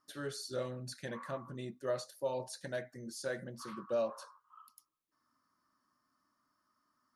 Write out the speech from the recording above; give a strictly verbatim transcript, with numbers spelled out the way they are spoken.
transverse zones can accompany thrust faults connecting the segments of the belt.